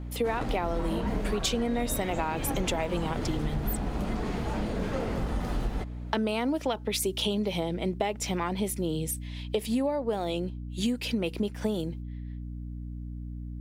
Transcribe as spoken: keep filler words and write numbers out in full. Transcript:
throughout Galilee, preaching in their synagogues and driving out demons. A man with leprosy came to him and begged him on his knees, "If you are willing, you can make me clean."